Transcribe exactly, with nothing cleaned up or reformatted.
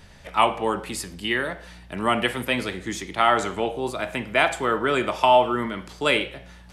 outboard piece of gear and run different things like acoustic guitars or vocals, I think that's where really the hall room and plate